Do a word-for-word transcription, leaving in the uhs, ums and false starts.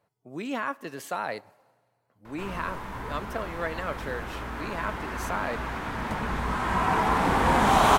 We have to decide. We have, I'm telling you right now, church, we have to decide.